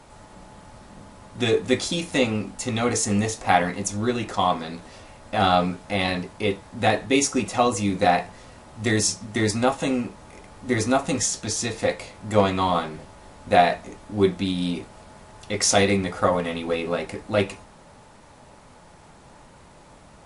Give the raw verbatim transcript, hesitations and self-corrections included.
the the key thing to notice in this pattern, it's really common, um, and it that basically tells you that there's there's nothing there's nothing specific going on that would be exciting the crow in any way, like like